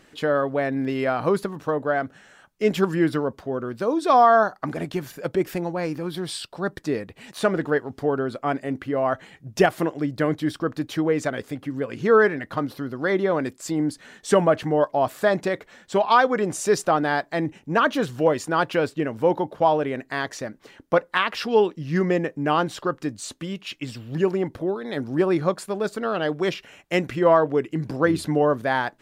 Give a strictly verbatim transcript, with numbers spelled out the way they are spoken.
when the uh, host of a program interviews a reporter. Those are, I'm going to give a big thing away, those are scripted. Some of the great reporters on N P R definitely don't do scripted two-ways, and I think you really hear it, and it comes through the radio, and it seems so much more authentic. So I would insist on that, and not just voice, not just, you know, vocal quality and accent, but actual human non-scripted speech is really important and really hooks the listener, and I wish N P R would embrace more of that